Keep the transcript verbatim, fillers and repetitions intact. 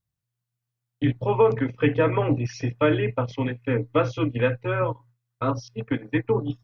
Il provoque fréquemment des céphalées par son effet vasodilateur ainsi que des étourdissements.